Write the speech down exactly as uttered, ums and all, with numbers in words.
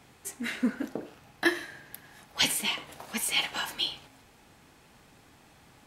What's that? What's that above me?